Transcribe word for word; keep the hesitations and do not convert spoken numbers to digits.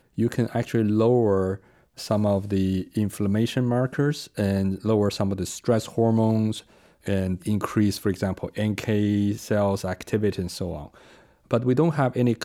you can actually lower some of the inflammation markers and lower some of the stress hormones and increase, for example, N K cells activity and so on. But we don't have any